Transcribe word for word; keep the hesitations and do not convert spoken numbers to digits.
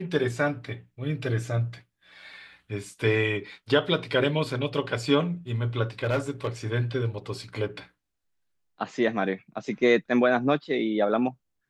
Interesante, muy interesante. Este, ya platicaremos en otra ocasión y me platicarás de tu accidente de motocicleta. Así es, Mario. Así que ten buenas noches y hablamos